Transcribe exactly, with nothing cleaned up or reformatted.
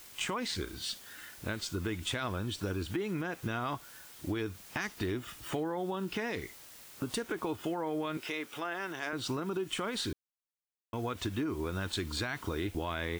choices. That's the big challenge that is being met now with active four oh one K. The typical four oh one K plan has limited choices. Know what to do, and that's exactly why